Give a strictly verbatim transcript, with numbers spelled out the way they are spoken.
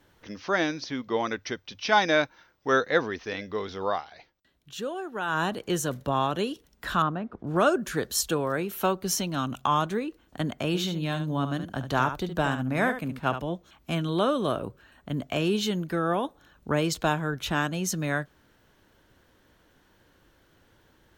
And friends who go on a trip to China where everything goes awry. Joyride is a bawdy, comic road trip story focusing on Audrey, an Asian young woman adopted by an American couple, and Lolo, an Asian girl raised by her Chinese American